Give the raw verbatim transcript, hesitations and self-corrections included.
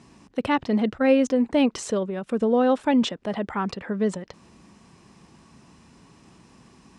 The captain had praised and thanked Sylvia for the loyal friendship that had prompted her visit.